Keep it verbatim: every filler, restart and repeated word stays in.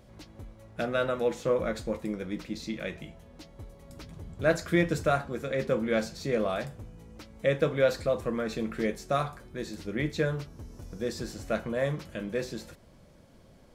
And then I'm also exporting the V P C I D. Let's create a stack with the A W S C L I. A W S CloudFormation create stack. This is the region, this is the stack name, and this is the